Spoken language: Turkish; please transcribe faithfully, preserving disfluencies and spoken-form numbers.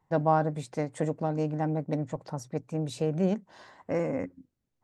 da bağırıp işte çocuklarla ilgilenmek benim çok tasvip ettiğim bir şey değil. Eee